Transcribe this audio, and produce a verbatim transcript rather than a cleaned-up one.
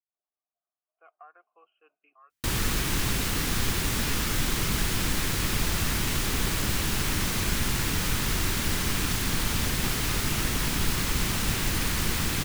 The article should be